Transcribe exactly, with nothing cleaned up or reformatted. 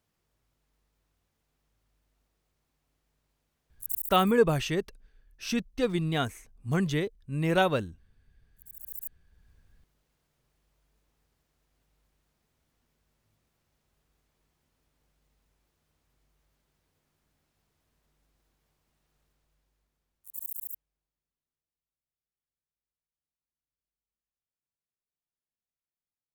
तामिळ भाषेत शित्य विन्यास म्हणजे नेरावल.